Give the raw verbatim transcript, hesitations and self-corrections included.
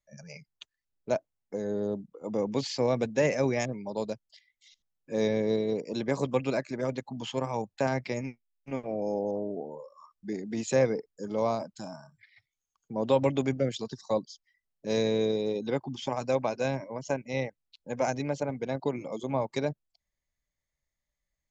يعني لا. آه، ب- بص هو بتضايق قوي يعني من الموضوع ده. آه، اللي بياخد برضو الاكل بيقعد ياكل بسرعه وبتاع كانه بي- بيسابق، اللي هو انت- الموضوع برضو بيبقى مش لطيف خالص. آه، اللي بياكل بسرعه ده وبعدها مثلا ايه، نبقى قاعدين مثلا بناكل عزومه او كده،